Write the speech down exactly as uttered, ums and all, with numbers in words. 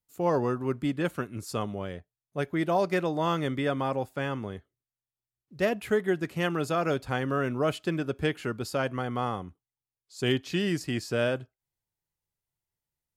forward would be different in some way, like we'd all get along and be a model family. Dad triggered the camera's auto timer and rushed into the picture beside my mom. "Say cheese," he said.